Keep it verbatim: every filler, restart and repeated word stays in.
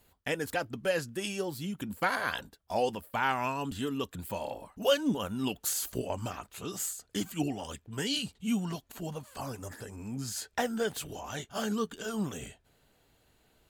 And it's got the best deals you can find. All the firearms you're looking for. When one looks for a mattress, if you're like me, you look for the finer things. And that's why I look only